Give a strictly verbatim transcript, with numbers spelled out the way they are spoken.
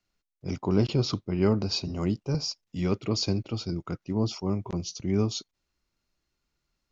El Colegio Superior de Señoritas y otros centros educativos fueron construidos.